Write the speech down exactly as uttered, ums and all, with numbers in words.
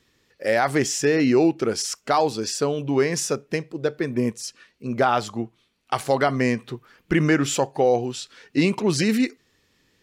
É, A V C e outras causas são doenças tempo-dependentes, engasgo, afogamento, primeiros socorros e, inclusive,